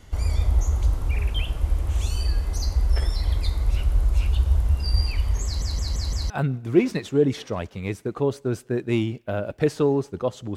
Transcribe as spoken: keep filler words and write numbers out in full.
And the reason it's really striking is that, of course, there's the, the uh, epistles, the Gospels,